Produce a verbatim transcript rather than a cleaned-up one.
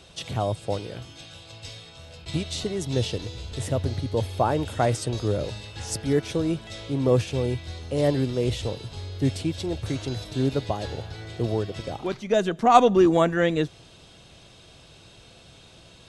California. Beach City's mission is helping people find Christ and grow spiritually, emotionally, and relationally through teaching and preaching through the Bible, the Word of God. What you guys are probably wondering is,